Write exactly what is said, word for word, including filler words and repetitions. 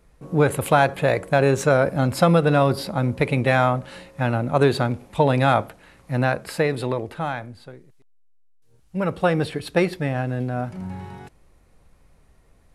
With the flat pick, that is, uh, on some of the notes I'm picking down, and on others I'm pulling up, and that saves a little time. So I'm going to play Mister Spaceman, and uh,